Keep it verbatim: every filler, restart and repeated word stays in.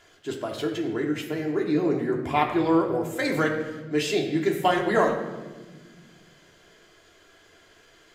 just by searching Raiders Fan Radio into your popular or favorite machine. You can find, we are